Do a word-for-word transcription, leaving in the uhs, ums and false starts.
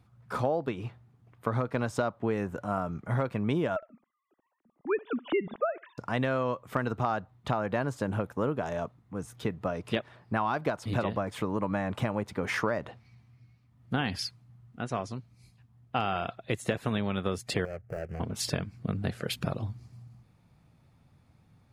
Colby for hooking us up with, um, hooking me up. With some kids' bikes. I know a friend of the pod, Tyler Denniston, hooked the little guy up with kid bike. Yep. Now I've got some he pedal did. bikes for the little man. Can't wait to go shred. Nice. That's awesome. Uh, it's definitely one of those tear up bad moments, Tim, when they first pedal.